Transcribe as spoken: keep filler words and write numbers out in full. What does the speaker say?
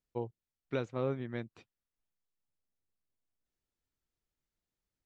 o plasmado en mi mente.